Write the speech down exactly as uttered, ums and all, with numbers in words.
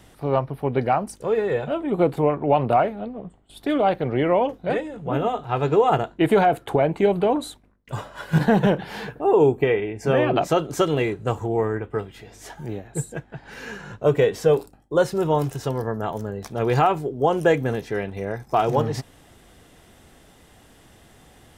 for example, for the guns. Oh yeah, yeah. Uh, you can throw one die, and still I can reroll. Yeah, yeah, yeah. Why not? Have a go at it. If you have twenty of those. Okay, so yeah, su suddenly the horde approaches. Yes. Okay, so let's move on to some of our metal minis. Now we have one big miniature in here, but I want mm. to.